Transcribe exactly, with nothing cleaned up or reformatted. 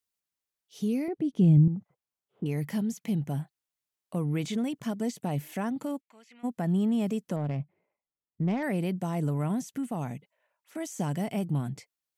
Here begins Here Comes Pimpa, originally published by Franco Cosimo Panini Editore, narrated by Laurence Bouvard for Saga Egmont,